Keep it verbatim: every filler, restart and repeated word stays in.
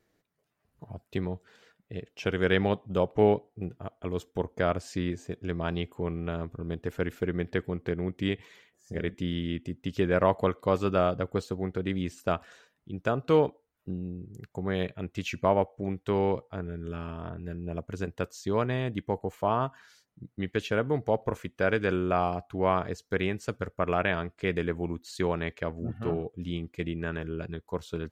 Ottimo. E ci arriveremo dopo a- allo sporcarsi se- le mani con eh, probabilmente fa riferimento ai contenuti, magari Sì. ti, ti- ti chiederò qualcosa da, da questo punto di vista. Intanto, mh, come anticipavo appunto eh, nella, nel- nella presentazione di poco fa, mi piacerebbe un po' approfittare della tua esperienza per parlare anche dell'evoluzione che ha Mhm. avuto LinkedIn nel, nel corso del